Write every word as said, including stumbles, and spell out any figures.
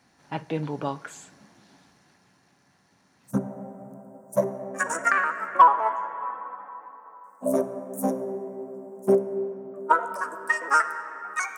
at Bimbo Box.